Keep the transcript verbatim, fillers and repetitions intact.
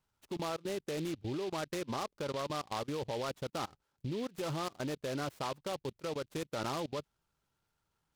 કુમારને તેની ભૂલો માટે માફ કરવામાં આવ્યો હોવા છતાં નૂરજહાં અને તેના સાવકા પુત્ર વચ્ચે તણાવ